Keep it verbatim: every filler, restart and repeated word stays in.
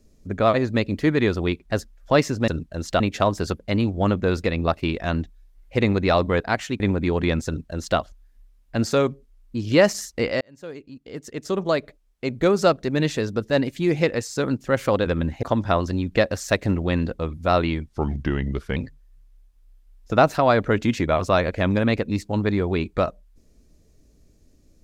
the guy who's making two videos a week has twice as many and stunning chances of any one of those getting lucky and hitting with the algorithm, actually hitting with the audience and, and stuff. And so, yes, it, and so it, it's it's sort of like it goes up, diminishes, but then if you hit a certain threshold at them and hit compounds and you get a second wind of value from doing the thing. So that's how I approached YouTube. I was like, okay, I'm going to make at least one video a week, but